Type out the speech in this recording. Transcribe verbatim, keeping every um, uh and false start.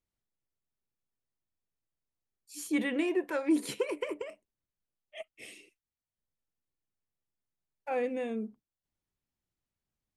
Şirine'ydi tabii ki. Aynen.